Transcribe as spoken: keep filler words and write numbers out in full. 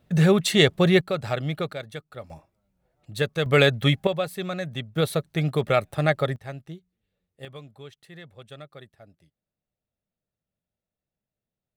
ଇଦ୍ ହେଉଛି ଏପରି ଏକ ଧାର୍ମିକ କାର୍ଯ୍ୟକ୍ରମ ଯେତେବେଳେ ଦ୍ୱୀପବାସୀମାନେ ଦିବ୍ୟଶକ୍ତିଙ୍କୁ ପ୍ରାର୍ଥନା କରିଥାନ୍ତି ଏବଂ ଗୋଷ୍ଠୀରେ ଭୋଜନ କରିଥାନ୍ତି।